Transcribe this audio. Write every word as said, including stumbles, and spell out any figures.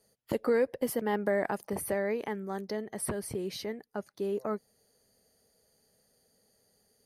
The group is a member of the Surrey and London Association of Gay Organisations.